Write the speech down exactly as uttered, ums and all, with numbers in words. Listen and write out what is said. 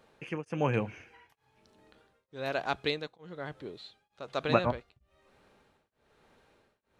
É que você morreu. Galera, aprenda como jogar Harpioso. Tá, tá aprendendo, Peck?